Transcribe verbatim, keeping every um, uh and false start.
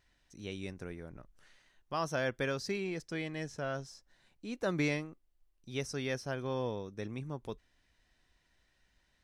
Y ahí entro yo, ¿no? Vamos a ver, pero sí, estoy en esas. Y también, y eso ya es algo del mismo pot